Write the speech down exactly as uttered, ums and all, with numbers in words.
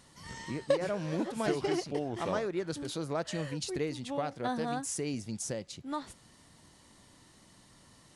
E, e eram muito mais... Assim, a maioria das pessoas lá tinham vinte e três, vinte e quatro, uhum. até vinte e seis, vinte e sete. Nossa.